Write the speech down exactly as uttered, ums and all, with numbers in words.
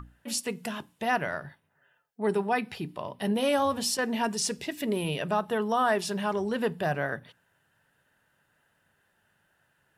that got better were the white people. And they all of a sudden had this epiphany about their lives and how to live it better.